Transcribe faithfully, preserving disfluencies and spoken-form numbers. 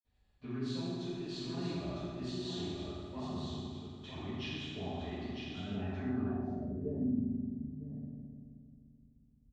The result of this labour is a sort of funnel, two inches wide and an angle of four.